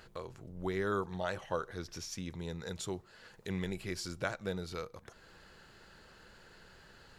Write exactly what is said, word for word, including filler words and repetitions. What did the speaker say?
of where my heart has deceived me. And, and so in many cases, that then is a, a